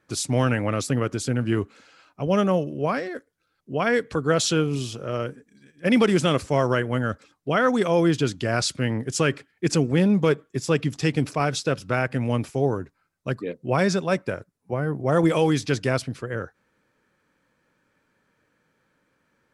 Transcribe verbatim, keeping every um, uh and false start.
this morning when I was thinking about this interview. I want to know why, why progressives, uh, anybody who's not a far right winger, why are we always just gasping? It's like, it's a win, but it's like you've taken five steps back and one forward. Like, yeah. Why is it like that? Why, why are we always just gasping for air?